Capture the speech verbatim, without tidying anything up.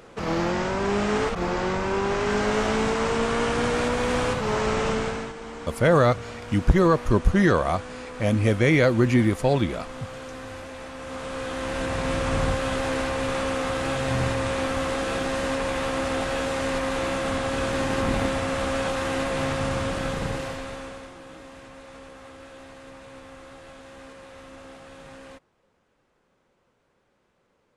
Afera, Eupira purpura, and Hevea rigidifolia.